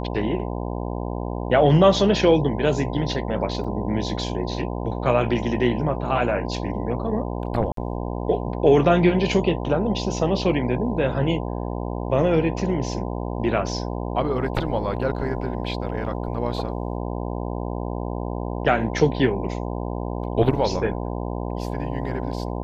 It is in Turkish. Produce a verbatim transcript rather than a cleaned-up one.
şeyi. Ya ondan sonra şey oldum, biraz ilgimi çekmeye başladı bu müzik süreci. Bu kadar bilgili değildim, hatta hala hiç bilgim yok ama Tamam. o- oradan görünce çok etkilendim. İşte sana sorayım dedim de hani bana öğretir misin biraz? Abi öğretirim valla. Gel kaydedelim işler eğer hakkında varsa. Yani çok iyi olur. Olur valla. İşte İstediğin gün gelebilirsin.